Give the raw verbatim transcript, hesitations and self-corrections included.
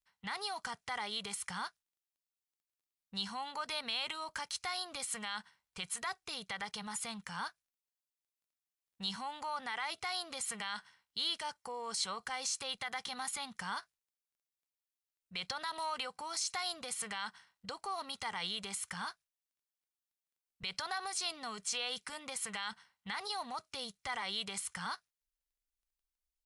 何を買ったらいいですか？日本語でメールを書きたいんですが、手伝っていただけませんか？日本語を習いたいんですが、いい学校を紹介していただけませんか？ベトナムを旅行したいんですが、どこを見たらいいですか？ベトナム人の家へ行くんですが、何を持って行ったらいいですか？